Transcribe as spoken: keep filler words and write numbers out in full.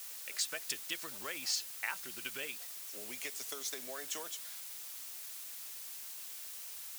Expect a different race after the debate. When we get to Thursday morning, George,